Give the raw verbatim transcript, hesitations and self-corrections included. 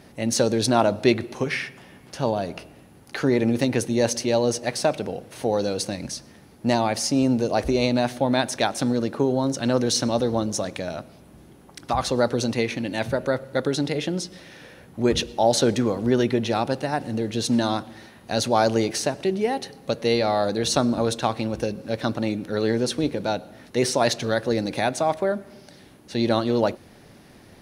And so there's not a big push to like create a new thing because the S T L is acceptable for those things. Now I've seen that like the A M F format's got some really cool ones. I know there's some other ones like uh, voxel representation and F rep rep representations, which also do a really good job at that, and they're just not as widely accepted yet, but they are. There's some, I was talking with a, a company earlier this week about, they slice directly in the C A D software, so you don't, you'll like